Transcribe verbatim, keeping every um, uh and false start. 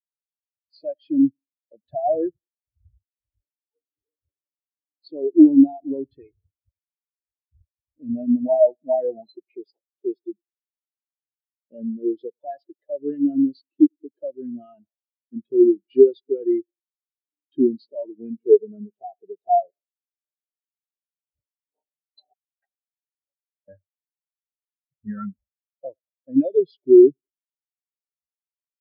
section of tower, so it will not rotate. And then the wire, wire won't get twisted. And there's a plastic covering on this. Keep the covering on until you're just ready to install the wind turbine on the top of the tower. Okay. Here on. Oh, another screw